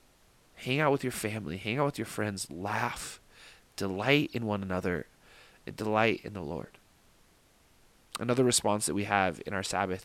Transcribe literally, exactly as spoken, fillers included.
Hang out with your family. Hang out with your friends. Laugh. Delight in one another. Delight in the Lord. Another response that we have in our Sabbath